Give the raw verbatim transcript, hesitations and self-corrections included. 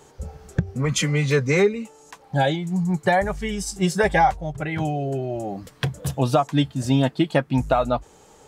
o multimídia dele. Aí interno eu fiz isso daqui, ah, comprei o, os apliquezinhos aqui, que é pintado na